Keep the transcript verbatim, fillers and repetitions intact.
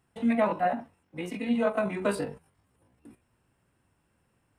इसमें क्या होता है, बेसिकली जो आपका म्यूकस है